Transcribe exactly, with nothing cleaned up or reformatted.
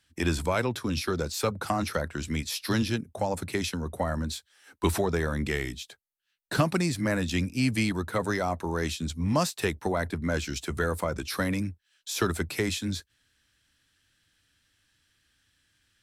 It is vital to ensure that subcontractors meet stringent qualification requirements before they are engaged. Companies managing E V recovery operations must take proactive measures to verify the training, certifications,